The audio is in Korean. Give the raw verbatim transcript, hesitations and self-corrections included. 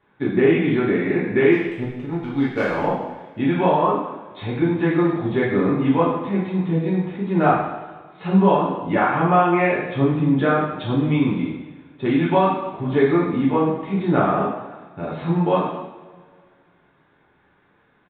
내일이죠, 내일. 내일 게스트는 누구일까요? 일 번 재근재근 고재근, 이 번 태진태진 태진아, 삼 번 야망의 전팀장 전민기. 자, 일 번 고재근, 이 번 태진아, 삼 번